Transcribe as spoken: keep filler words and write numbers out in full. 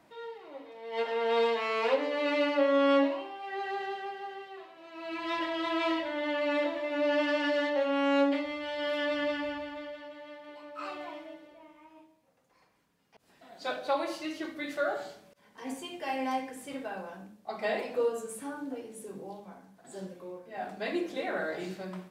So, so which did you prefer? I think I like silver one. Okay. Because the sound is warmer than the gold. Yeah, maybe clearer even.